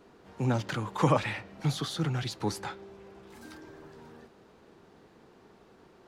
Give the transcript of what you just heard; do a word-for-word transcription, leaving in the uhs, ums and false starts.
Un altro cuore. Non so solo una risposta.